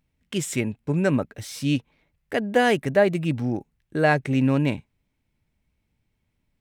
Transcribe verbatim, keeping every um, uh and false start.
ꯀꯤ ꯁꯦꯟ ꯄꯨꯝꯅꯃꯛ ꯑꯁꯤ ꯀꯗꯥꯏ ꯀꯗꯥꯏꯗꯒꯤꯕꯨ ꯂꯥꯛꯂꯤꯅꯣꯅꯦ?